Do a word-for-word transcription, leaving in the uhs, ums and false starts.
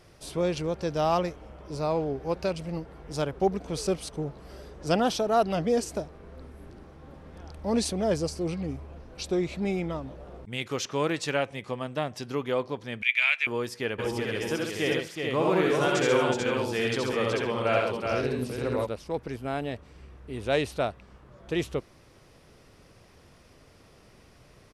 Svoje živote dali za ovu otadžbinu, za Republiku Srpsku, za naša radna mjesta. Oni su najzaslužniji što ih mi imamo. Miko Škorić, ratni komandant druge oklopne brigade Vojske Republike Srpske, govori o značaju ovog preduzeća u proteklom ratu. Treba da svo priznanje i zaista tristo